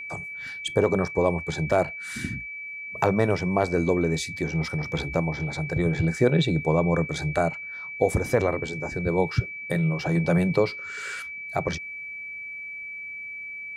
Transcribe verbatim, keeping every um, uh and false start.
Espero que nos podamos presentar al menos en más del doble de sitios en los que nos presentamos en las anteriores elecciones y que podamos representar, ofrecer la representación de Vox en los ayuntamientos aproximadamente.